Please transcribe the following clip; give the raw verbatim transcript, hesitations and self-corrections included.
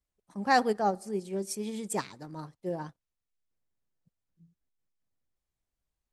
很快会告诉自己，觉得其实是假的嘛，对吧？